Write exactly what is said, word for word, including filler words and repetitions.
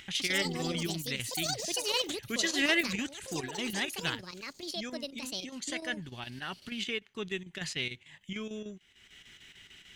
share mo yung blessings. Which is very beautiful. I like that. Yung, yung, yung second one, na-appreciate ko din kasi yung